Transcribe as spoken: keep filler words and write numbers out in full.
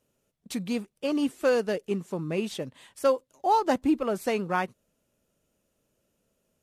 to give any further information. So all that people are saying right